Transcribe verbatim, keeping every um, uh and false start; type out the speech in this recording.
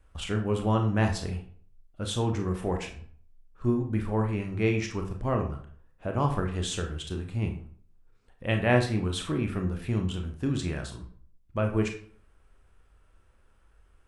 was one Massey, a soldier of fortune, who, before he engaged with the Parliament, had offered his service to the king, and as he was free from the fumes of enthusiasm, by which